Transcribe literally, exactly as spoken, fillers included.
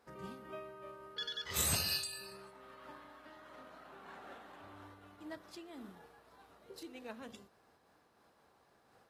Inapchingan. Chiningahan.